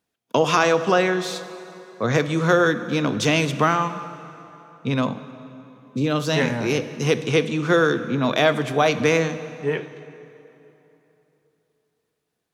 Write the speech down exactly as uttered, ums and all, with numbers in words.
Ohio players? Or have you heard, you know, James Brown? You know, you know what I'm saying? Yeah. Have, have you heard, you know, Average White Bear? Yep.